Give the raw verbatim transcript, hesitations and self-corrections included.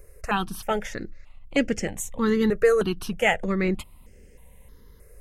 erectile dysfunction, impotence, or the inability to get or maintain